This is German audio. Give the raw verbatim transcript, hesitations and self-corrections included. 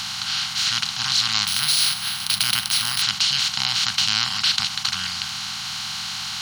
führt Ursula Wyss, die Direktion für Tiefbau, Verkehr und Stadtgrün.